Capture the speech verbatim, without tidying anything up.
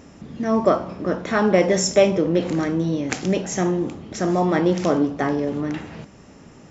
now got got time better spend to make money ah make some some more money for retirement